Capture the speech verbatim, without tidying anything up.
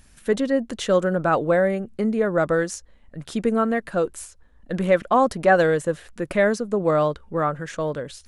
fidgeted the children about wearing India rubbers and keeping on their coats, and behaved altogether as if the cares of the world were on her shoulders.